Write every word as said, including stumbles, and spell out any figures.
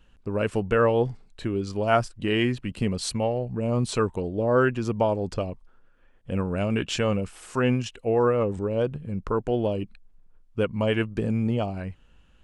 The rifle barrel, to his last gaze, became a small, round circle, large as a bottle top, and around it shone a fringed aura of red and purple light that might have been the eye.